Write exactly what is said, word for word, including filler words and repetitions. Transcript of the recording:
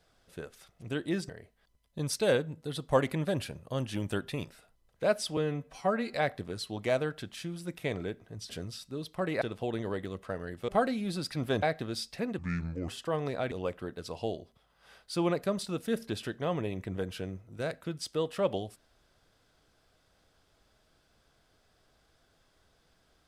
fifth. There is no. Instead, there's a party convention on June thirteenth. That's when party activists will gather to choose the candidate, instance, those party instead of holding a regular primary vote. The party uses convention. Activists tend to be more strongly ideological electorate as a whole. So when it comes to the fifth District nominating convention, that could spell trouble.